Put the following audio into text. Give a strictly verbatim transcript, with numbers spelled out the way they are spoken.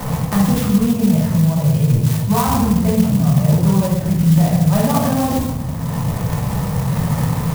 I think reading it from what it is, rather than thinking of it as always preconceived. I don't know